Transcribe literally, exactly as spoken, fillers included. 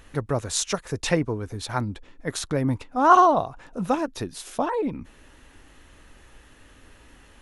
The brother struck the table with his hand, exclaiming, "Ah, that is fine!"